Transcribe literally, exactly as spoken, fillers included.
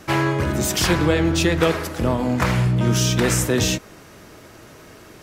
Gdy skrzydłem cię dotkną, już jesteś